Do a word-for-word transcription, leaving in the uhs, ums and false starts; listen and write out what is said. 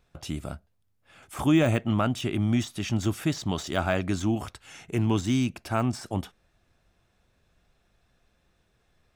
Früher hätten manche im mystischen Sufismus ihr Heil gesucht, in Musik, Tanz und